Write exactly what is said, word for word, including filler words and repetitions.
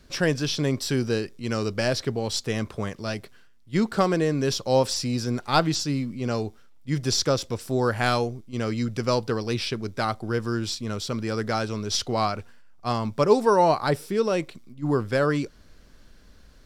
transitioning to the, you know, the basketball standpoint, like you coming in this off season, obviously, you know, you've discussed before how, you know, you developed a relationship with Doc Rivers, you know, some of the other guys on this squad. Um, but overall, I feel like you were very